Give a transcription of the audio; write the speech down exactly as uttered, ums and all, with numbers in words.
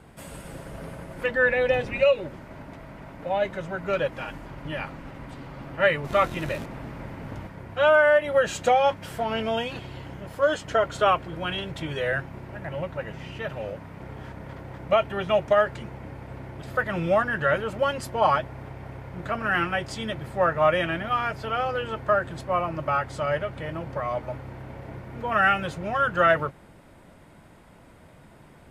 Figure it out as we go. Why? Because we're good at that. Yeah. Alright, we'll talk to you in a bit. Alrighty, we're stopped finally. The first truck stop we went into there, they're going to look like a shithole. But there was no parking. It was freaking Warner Drive. There's one spot. I'm coming around and I'd seen it before I got in. I knew, oh, I said, oh, there's a parking spot on the back side. Okay, no problem. I'm going around this Warner Driver.